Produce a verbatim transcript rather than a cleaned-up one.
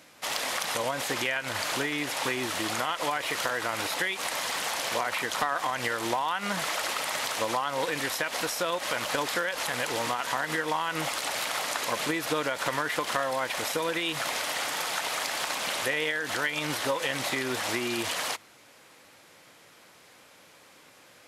So once again, please, please do not wash your cars on the street. Wash your car on your lawn. The lawn will intercept the soap and filter it, and it will not harm your lawn. Or please go to a commercial car wash facility. Their drains go into the